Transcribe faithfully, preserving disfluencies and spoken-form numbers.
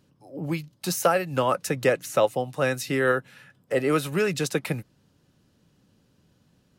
we decided not to get cell phone plans here, and it was really just a con-